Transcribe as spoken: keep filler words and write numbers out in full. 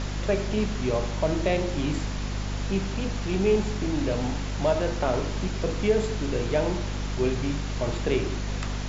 attractive your content is, if it remains in the mother tongue, it appears to the young will be constrained.